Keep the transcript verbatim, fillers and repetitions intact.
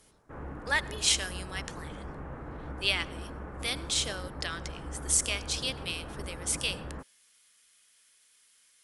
Let me show you my plan. The Abbé then showed Dantes the sketch he had made for their escape.